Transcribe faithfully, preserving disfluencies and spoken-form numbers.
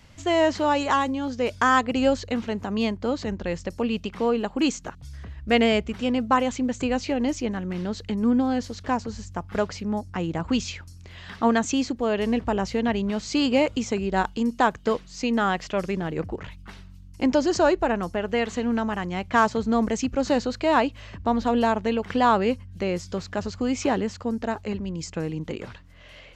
De eso hay años de agrios enfrentamientos entre este político y la jurista. Benedetti tiene varias investigaciones y en al menos en uno de esos casos está próximo a ir a juicio. Aún así, su poder en el Palacio de Nariño sigue y seguirá intacto si nada extraordinario ocurre. Entonces hoy, para no perderse en una maraña de casos, nombres y procesos que hay, vamos a hablar de lo clave de estos casos judiciales contra el ministro del Interior.